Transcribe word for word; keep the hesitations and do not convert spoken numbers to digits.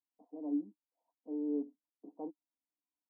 hacer ahí, eh, estar